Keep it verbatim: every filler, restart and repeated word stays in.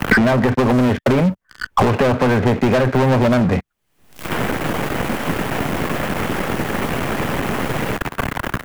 al final, que fue como un sprint, como ustedes pueden explicar, estuvo emocionante.